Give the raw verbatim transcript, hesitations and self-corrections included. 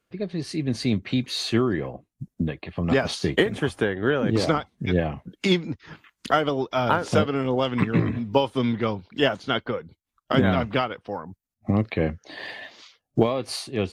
I think I've even seen Peeps cereal, Nick, if I'm not yes. mistaken. Interesting, really. It's yeah. not. Yeah. Even I have a uh, seven and eleven year old, and both of them go, "Yeah, it's not good." I, yeah. I've got it for them. Okay. Well, it's, it's